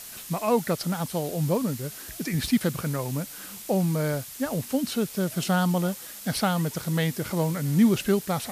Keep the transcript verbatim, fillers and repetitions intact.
Maar ook dat een aantal omwonenden het initiatief hebben genomen om, uh, ja, om fondsen te verzamelen. En samen met de gemeente gewoon een nieuwe speelplaats